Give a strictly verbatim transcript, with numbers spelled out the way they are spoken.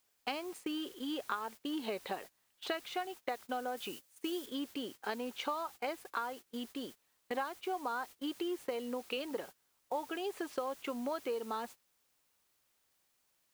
N C E R T હેઠળ શૈક્ષણિક technology C E T અને છ એસ આઈ ઈ ટી રાજ્યોમાં ઈ ટી સેલનું કેન્દ્ર ઓગણીસો ચુમ્મોતેરમાં